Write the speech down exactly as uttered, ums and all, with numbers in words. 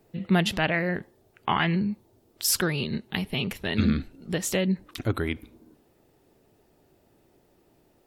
much better on screen, I think, than mm-hmm. this did. Agreed.